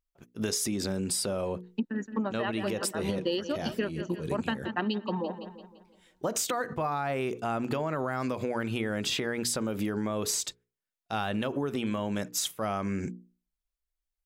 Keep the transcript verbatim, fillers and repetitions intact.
this season, so nobody gets the hit for Kathy here. Let's start by um, going around the horn here and sharing some of your most uh, noteworthy moments from